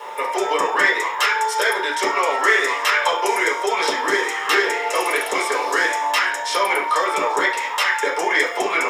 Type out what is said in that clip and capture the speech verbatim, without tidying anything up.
The fool, but I'm ready. Stay with the two, no, I'm ready. Her booty a fool and she ready, ready. Throwing that pussy, I'm ready. Show me them curves and I'm wrecking. That booty a fool and I'm